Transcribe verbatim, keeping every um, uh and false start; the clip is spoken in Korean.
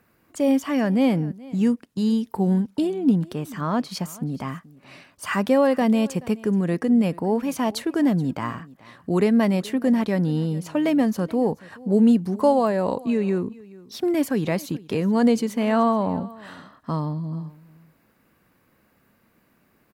번째 사연은 육이공일 님께서 주셨습니다. 사 개월간의 재택근무를 끝내고 회사 출근합니다. 오랜만에 출근하려니 설레면서도 몸이 무거워요. 유유. 힘내서 일할 수 있게 응원해주세요. 어...